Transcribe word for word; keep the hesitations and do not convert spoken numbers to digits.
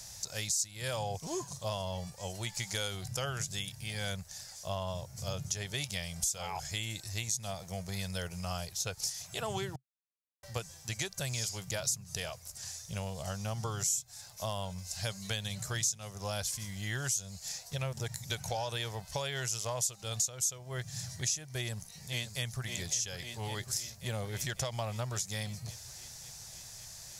A C L um, a week ago Thursday in uh, a J V game, so wow. he he's not going to be in there tonight. So you know we're, but the good thing is we've got some depth. You know our numbers um, have been increasing over the last few years, and you know the the quality of our players has also done so. So we we should be in in, in pretty good shape. We, you know if you're talking about a numbers game.